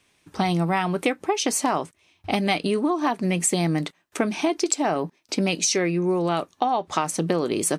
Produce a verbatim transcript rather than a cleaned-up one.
playing around with their precious health, and that you will have them examined from head to toe to make sure you rule out all possibilities of